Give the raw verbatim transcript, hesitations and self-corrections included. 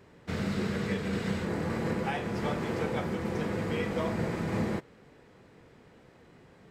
einundzwanzig, circa fünf Zentimeter.